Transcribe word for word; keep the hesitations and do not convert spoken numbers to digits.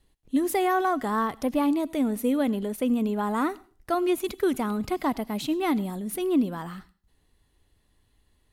လူဆယ်ယောက်လောက်ကတပြိုင်နက်တင့်ကိုဈေးဝယ်နေလို့စိတ်ညစ်နေပါလားကုန်ပစ္စည်းတစ်ခုကြောင့်ထက်ခါထက်ခါရှင်းပြနေရလို့စိတ်ညစ်နေပါလား